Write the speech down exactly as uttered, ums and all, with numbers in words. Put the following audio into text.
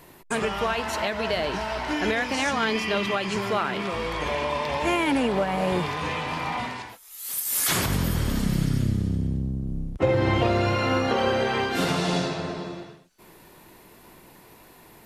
one hundred flights every day. American Airlines knows why you fly. Anyway.